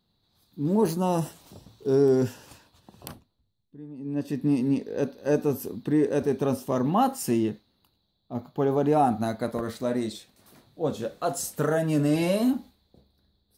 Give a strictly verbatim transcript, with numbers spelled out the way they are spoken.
можно, э, значит, не, не, этот, при этой трансформации, поливариантной, о которой шла речь, отже, отстранены,